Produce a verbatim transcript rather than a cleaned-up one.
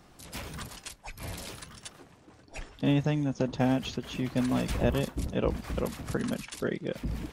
Anything that's attached that you can like edit, it'll it'll pretty much break it.